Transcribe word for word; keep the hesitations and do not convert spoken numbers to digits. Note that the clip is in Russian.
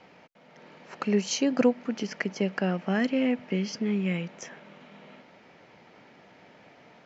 включи группу дискотека авария песня яйца